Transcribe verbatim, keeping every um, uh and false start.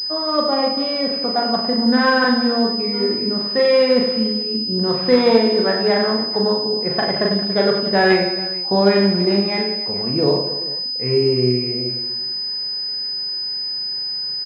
No, ¿para qué? Total va a ser un año, que y no sé, si, y no sé, en realidad no, como esa, esa típica lógica de joven millennial como yo, eh,